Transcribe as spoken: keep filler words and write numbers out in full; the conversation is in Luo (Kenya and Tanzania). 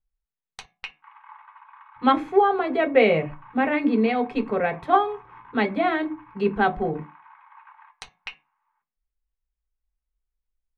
Mafua majaber marangine okiko ratong', majan gi purple.